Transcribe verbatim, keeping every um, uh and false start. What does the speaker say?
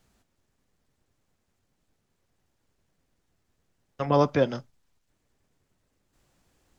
Não vale a pena.